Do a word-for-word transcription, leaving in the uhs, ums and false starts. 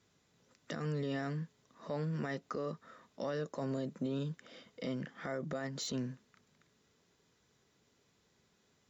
Tang Liang, Hong Michael Olcomedy, and Harbans Singh.